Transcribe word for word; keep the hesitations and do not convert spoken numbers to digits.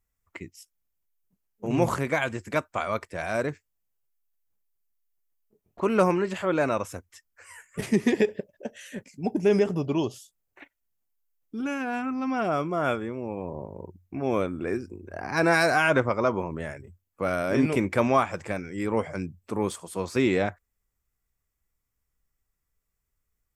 كيز ومخي قاعد يتقطع وقتها، عارف كلهم نجحوا ولا انا رسبت. ممكن تلاقيهم ياخدوا دروس. لا والله ما ما في مو مو انا اعرف اغلبهم يعني، فيمكن كم واحد كان يروح عند دروس خصوصية